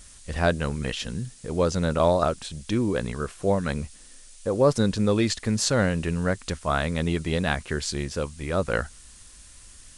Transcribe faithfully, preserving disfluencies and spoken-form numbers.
It had no mission. It wasn't at all out to do any reforming. It wasn't in the least concerned in rectifying any of the inaccuracies of the other.